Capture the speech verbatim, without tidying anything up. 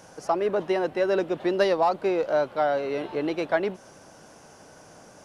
சமீபத்திய அந்த தேர்தலுக்கு பிந்தைய வாக்கு எண்ணிக்கை கணிப்பு